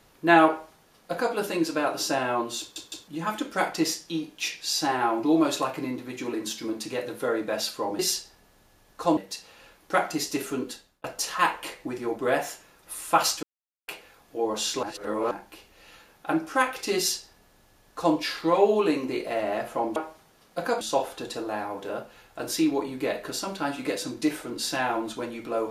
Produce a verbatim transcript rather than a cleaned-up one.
Now, a couple of things about the sounds. You have to practice each sound almost like an individual instrument to get the very best from it. Practice different attack with your breath, faster attack or a slower attack, and practice controlling the air from a couple softer to louder and see what you get, because sometimes you get some different sounds when you blow